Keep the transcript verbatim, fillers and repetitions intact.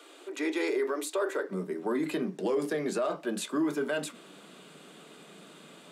J J Abrams' Star Trek movie, where you can blow things up and screw with events